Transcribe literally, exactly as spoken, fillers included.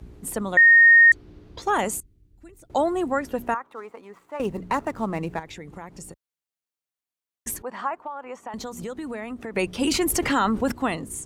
similar. Plus, Quince only works with factories that use safe and ethical manufacturing practices. With high-quality essentials you'll be wearing for vacations to come with Quince.